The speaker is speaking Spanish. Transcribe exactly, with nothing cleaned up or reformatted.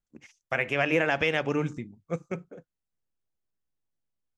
para que valiera la pena por último.